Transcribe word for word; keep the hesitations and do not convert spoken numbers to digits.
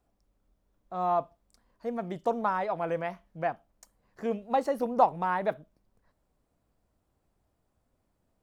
เอ่อให้มันมีต้นไม้ออกมาเลยไหมแบบคือไม่ใช่ซุ้มดอกไม้แบบ